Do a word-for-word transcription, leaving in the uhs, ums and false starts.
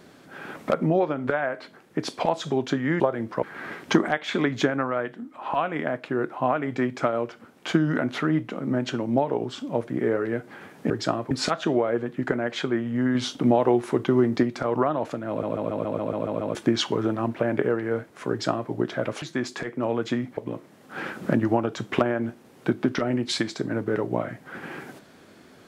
But more than that, it's possible to use flooding problems to actually generate highly accurate, highly detailed two and three-dimensional models of the area, for example, in such a way that you can actually use the model for doing detailed runoff analysis. If this was an unplanned area, for example, which had a this technology problem, and you wanted to plan the, the drainage system in a better way.